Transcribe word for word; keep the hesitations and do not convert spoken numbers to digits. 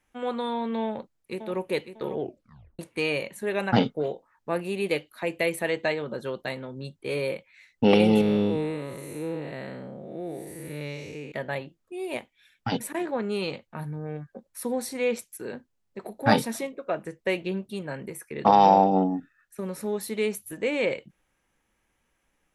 物の、えっと、ロケットを見て、それがなんはい。かこう、輪切りで解体されたような状態のを見て、えで、エンジンをいただいて、はい。最後に、あの、総司令室、で、ここはい。は写真とか絶対現金なんですけれあども、あ、その総司令室で